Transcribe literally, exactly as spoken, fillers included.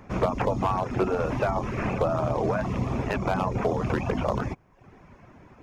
About twelve miles to the south uh, west, inbound for three six Harvard.